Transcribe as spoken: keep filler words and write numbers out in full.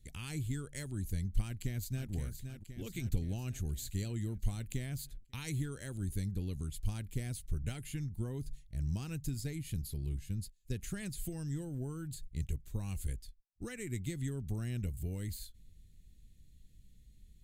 I Hear Everything Podcast Network. Looking to launch or scale your podcast? I Hear Everything delivers podcast production, growth, and monetization solutions that transform your words into profit. Ready to give your brand a voice?